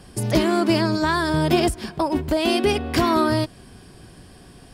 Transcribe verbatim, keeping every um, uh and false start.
Still being loudest, oh baby, call it.